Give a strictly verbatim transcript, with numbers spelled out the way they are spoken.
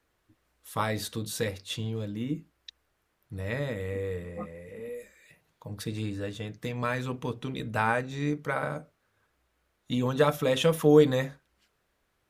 faz tudo certinho ali, né? É, como que se diz? A gente tem mais oportunidade para ir onde a flecha foi, né?